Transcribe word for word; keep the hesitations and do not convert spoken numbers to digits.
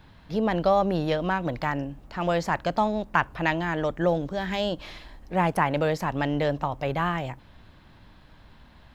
ที่มันก็มีเยอะมากเหมือนกันทางบริษัทก็ต้องตัดพนักงานลดลงเพื่อให้รายจ่ายในบริษัทมันเดินต่อไปได้อะ